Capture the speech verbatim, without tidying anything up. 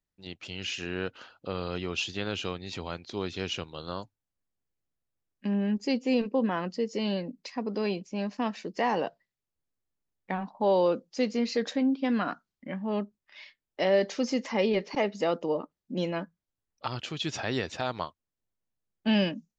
你平时呃有时间的时候，你喜欢做一些什么呢？嗯，最近不忙，最近差不多已经放暑假了。然后最近是春天嘛，然后呃出去采野菜比较多。你呢？啊，出去采野菜吗？嗯。